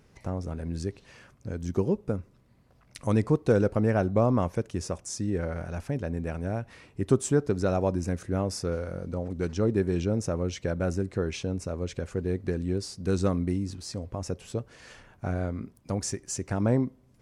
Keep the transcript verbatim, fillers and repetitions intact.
dans la musique euh, du groupe. On écoute euh, le premier album, en fait, qui est sorti euh, à la fin de l'année dernière. Et tout de suite, vous allez avoir des influences euh, donc de Joy Division, ça va jusqu'à Basil Kershin, ça va jusqu'à Frederick Delius, The Zombies aussi, on pense à tout ça. Euh, donc, c'est, c'est quand même